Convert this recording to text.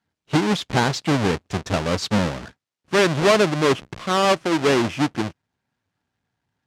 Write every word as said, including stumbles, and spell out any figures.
Here's Pastor Rick to tell us more. Friends, one of the most powerful ways you can